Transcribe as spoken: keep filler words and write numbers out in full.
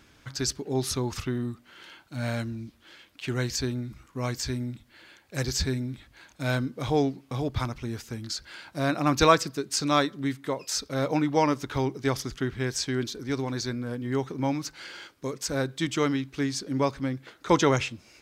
practice, but also through um, curating, writing, editing, um, a whole a whole panoply of things. And, and I'm delighted that tonight we've got uh, only one of the Col the Otterlith group here too, and the other one is in uh, New York at the moment. But uh, do join me, please, in welcoming Kojo Eshin.